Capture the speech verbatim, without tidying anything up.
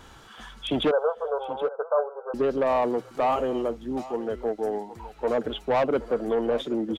Sinceramente non ci aspettavo di vederla lottare laggiù con, con, con altre squadre per non essere in